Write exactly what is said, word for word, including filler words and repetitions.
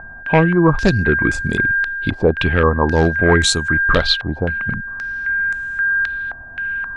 "Are you offended with me?" he said to her in a low voice of repressed resentment.